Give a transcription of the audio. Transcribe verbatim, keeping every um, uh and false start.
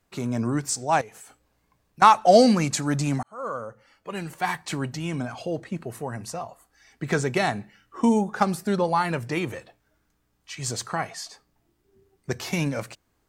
in Ruth's life, not only to redeem her, but in fact to redeem a whole people for himself. Because again, who comes through the line of David? Jesus Christ, the King of Kings.